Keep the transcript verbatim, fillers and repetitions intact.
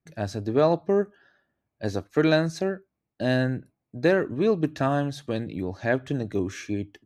as a developer, as a freelancer, and there will be times when you'll have to negotiate